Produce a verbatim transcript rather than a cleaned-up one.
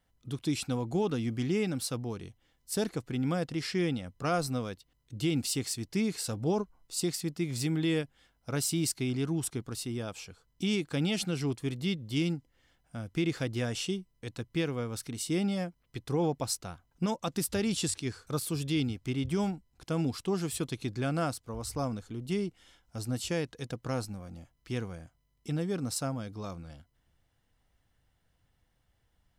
двухтысячного года юбилейном соборе Церковь принимает решение праздновать День всех святых, собор всех святых в земле российской или русской просиявших. И, конечно же, утвердить день переходящий, это первое воскресенье Петрова поста. Но от исторических рассуждений перейдем к тому, что же все-таки для нас, православных людей, означает это празднование. Первое и, наверное, самое главное.